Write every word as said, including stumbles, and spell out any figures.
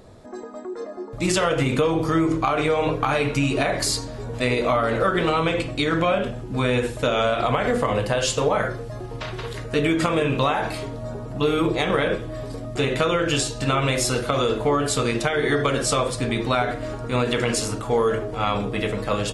These are the Go Groove Audiome I D X. They are an ergonomic earbud with uh, a microphone attached to the wire. They do come in black, blue, and red. The color just denominates the color of the cord, so the entire earbud itself is going to be black. The only difference is the cord um, will be different colors.